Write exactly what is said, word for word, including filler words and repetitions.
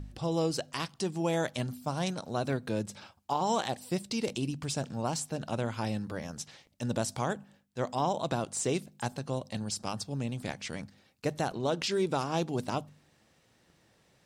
polos, activewear, and fine leather goods, all at fifty to eighty percent less than other high-end brands. And the best part? They're all about safe, ethical, and responsible manufacturing. Get that luxury vibe without...